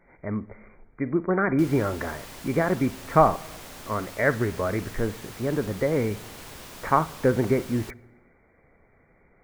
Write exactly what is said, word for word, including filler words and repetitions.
And dude, we're not easy on guys. You got to be tough on everybody, because at the end of the day, talk doesn't get you